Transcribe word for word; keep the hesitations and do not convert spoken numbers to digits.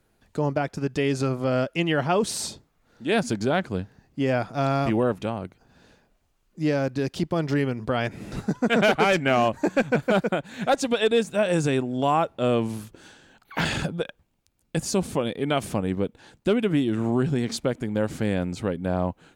Going back to the days of uh, In Your House. Yes, exactly. Yeah. Uh, Beware of Dog. Yeah, d- keep on dreaming, Brian. I know. That's a, it is. That is a lot of. It's so funny. Not funny, but W W E is really expecting their fans right now